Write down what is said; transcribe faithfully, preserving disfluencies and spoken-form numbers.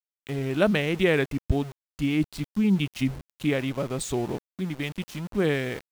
e la media era tipo dieci quindici chi arriva da solo, quindi venticinque